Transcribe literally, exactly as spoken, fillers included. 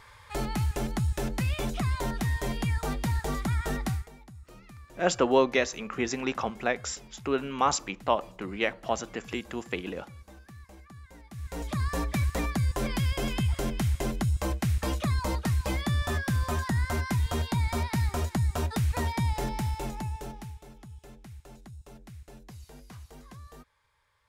As the world gets increasingly complex, students must be taught to react positively to failure.